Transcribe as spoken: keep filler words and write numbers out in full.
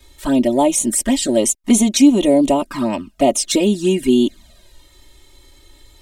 Find a licensed specialist, visit Juvederm dot com. That's J U V